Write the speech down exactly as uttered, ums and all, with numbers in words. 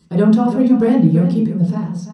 I don't offer you brandy, you're keeping the fast.